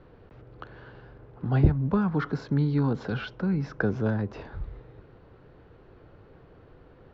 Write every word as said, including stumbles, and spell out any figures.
Моя бабушка смеется, что и сказать.